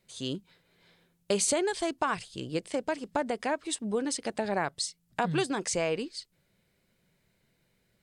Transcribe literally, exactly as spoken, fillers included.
ποιοι, εσένα θα υπάρχει. Γιατί θα υπάρχει πάντα κάποιος που μπορεί να σε καταγράψει. Mm. Απλώς να ξέρεις